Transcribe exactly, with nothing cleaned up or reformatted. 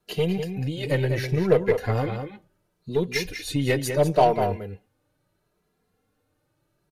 Kind nie einen Schnuller bekam, lutscht sie jetzt am Daumen.